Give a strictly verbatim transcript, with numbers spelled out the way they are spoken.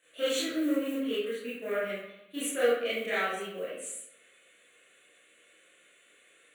Patiently moving the papers before him, he spoke in a drowsy voice.